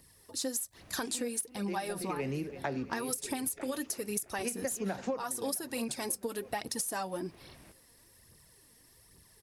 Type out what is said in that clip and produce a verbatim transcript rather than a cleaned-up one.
cultures, countries and way of life. I was transported to these places. I was also being transported back to Samhain.